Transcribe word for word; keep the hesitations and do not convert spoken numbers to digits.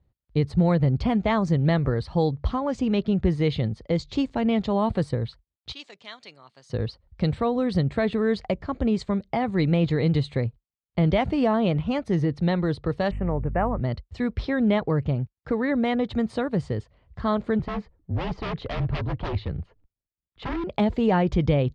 Its more than ten thousand members hold policy-making positions as chief financial officers, chief accounting officers, controllers, and treasurers at companies from every major industry. And F E I enhances its members' professional development through peer networking, career management services, conferences, research, and publications. Join F E I today